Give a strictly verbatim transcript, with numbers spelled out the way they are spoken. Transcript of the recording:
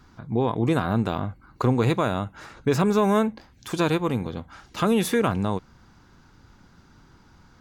뭐 우리는 안 한다. 그런 거 해봐야. 근데 삼성은 투자를 해버린 거죠. 당연히 수율 안 나오죠.